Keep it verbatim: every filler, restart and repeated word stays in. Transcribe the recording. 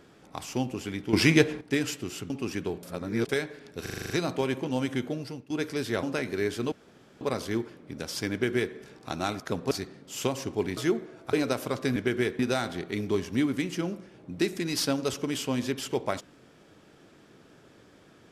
Assuntos de liturgia, textos, pontos de doutrina, fé, relatório econômico e conjuntura eclesial da Igreja no Brasil e da C N B B. Análise campanha sociopolítica, a linha da fraternidade em dois mil e vinte e um, definição das comissões episcopais.